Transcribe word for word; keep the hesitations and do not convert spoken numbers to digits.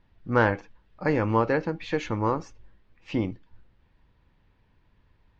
مرد: آیا مادرتان پیش شماست؟ فین: